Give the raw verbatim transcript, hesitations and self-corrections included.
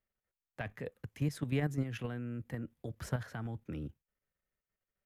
tak tie sú viac než len ten obsah samotný.